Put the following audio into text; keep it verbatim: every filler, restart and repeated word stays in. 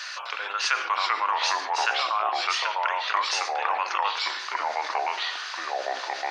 see on Sõnaroos, seda on Priit Raudsepp avaldanud.